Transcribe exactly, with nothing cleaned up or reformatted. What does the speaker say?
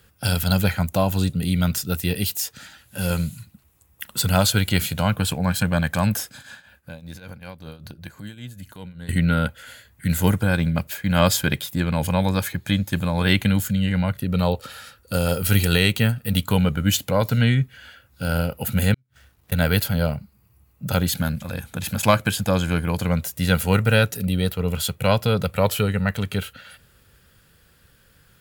uh, vanaf dat je aan tafel zit met iemand, dat je echt um, zijn huiswerk heeft gedaan. Ik was er onlangs nog bij een klant uh, en die zei van, ja, de, de, de goede leads, die komen met hun, uh, hun voorbereidingmap, hun huiswerk. Die hebben al van alles afgeprint, die hebben al rekenoefeningen gemaakt, die hebben al uh, vergeleken en die komen bewust praten met u uh, of met hem. En hij weet van, ja, daar is mijn, allez, daar is mijn slaagpercentage veel groter, want die zijn voorbereid en die weten waarover ze praten. Dat praat veel gemakkelijker.